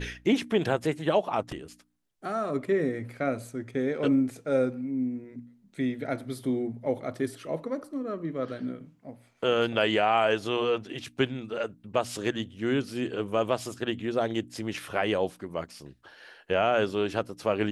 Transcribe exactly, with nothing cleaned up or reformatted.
Ich bin tatsächlich auch Atheist. Ah, okay, krass, okay. Äh, Und ähm, wie, also bist du auch atheistisch aufgewachsen oder wie war deine äh, Aufwachsphase? naja, also äh, ich bin, äh, was religiöse, äh, wa- was das Religiöse angeht, ziemlich frei aufgewachsen. Ja, also ich hatte zwar